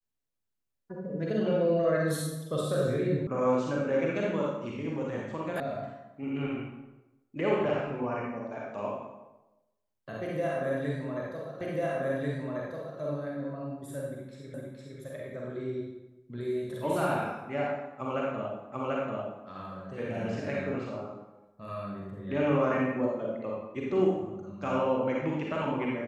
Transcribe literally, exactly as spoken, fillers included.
Ini kan udah mau ngeluarin sos sendiri. Uh, Snapdragon kan buat ini, buat handphone kan. Uh, Mm-mm. Dia udah ngeluarin buat laptop. Tapi nggak banding sama laptop, tapi nggak banding sama laptop atau memang bisa bisa, bisa kayak kita beli beli Oh televisi. enggak, dia sama laptop, sama laptop. Ah, berarti Beda beda ya. arsitektur soalnya. Oh, gitu ya. Dia ngeluarin buat laptop. Itu Hmm, hmm. kalau MacBook kita ngomongin